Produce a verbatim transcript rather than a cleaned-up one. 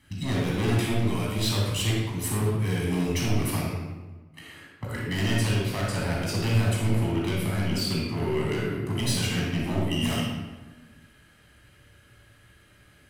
giver dig nogle klubber, og de så på sigt kunne få øh, nogle tuner fra den. Okay, vi er lige til lidt fakta her. Altså den her tunkvote, den forhandles på, øh, på internationalt niveau i Iran.